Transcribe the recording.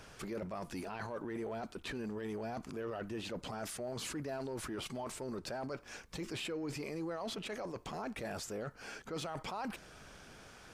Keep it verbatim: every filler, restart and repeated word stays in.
Forget about the iHeartRadio app, the TuneIn Radio app. They're our digital platforms. Free download for your smartphone or tablet. Take the show with you anywhere. Also, check out the podcast there, because our podcast...